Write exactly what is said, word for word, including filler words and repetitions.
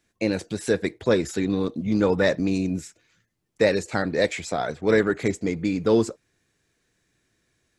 in a specific place. So, you know, you know, that means that it's time to exercise, whatever the case may be. Those